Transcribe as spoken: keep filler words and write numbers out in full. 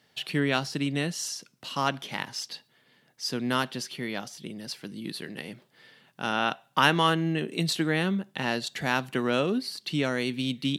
Curiosityness podcast. So not just Curiosityness for the username. Uh, I'm on Instagram as Trav DeRose, T R A V D